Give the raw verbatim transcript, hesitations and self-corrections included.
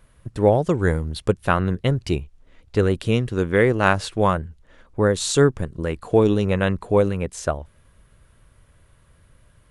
through all the rooms, but found them empty, till he came to the very last one, where a serpent lay coiling and uncoiling itself.